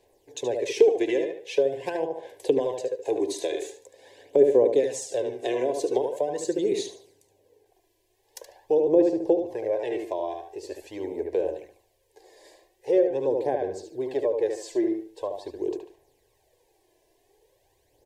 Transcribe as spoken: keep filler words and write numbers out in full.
to make a short video showing how to light a wood stove, both for our guests and anyone else that might find this of use. Well, the most important thing about any fire is the fuel you're burning. Here at the Log Cabins, we give our guests three types of wood.